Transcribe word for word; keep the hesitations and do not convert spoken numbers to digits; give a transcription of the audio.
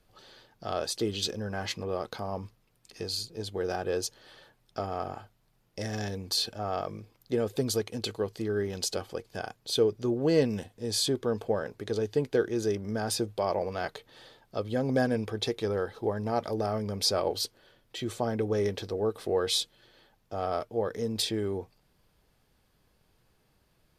Uh, stages international dot com is, is where that is. Uh, and, um, you know, things like integral theory and stuff like that. So the when is super important, because I think there is a massive bottleneck of young men in particular who are not allowing themselves to find a way into the workforce, uh, or into